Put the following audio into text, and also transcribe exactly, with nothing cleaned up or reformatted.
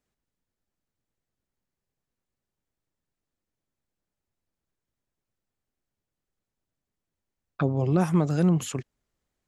طب والله احمد غانم سلطان